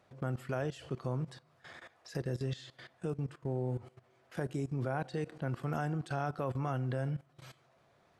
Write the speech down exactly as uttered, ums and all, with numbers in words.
man Fleisch bekommt. Das hat er sich irgendwo vergegenwärtigt, dann von einem Tag auf den anderen